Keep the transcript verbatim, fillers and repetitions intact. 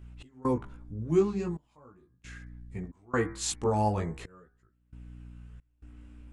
he wrote William Hardage in great sprawling character.